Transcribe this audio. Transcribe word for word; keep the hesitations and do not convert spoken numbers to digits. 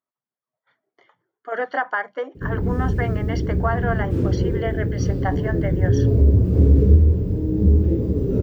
Por otra parte, algunos ven en este cuadro la imposible representación de Dios.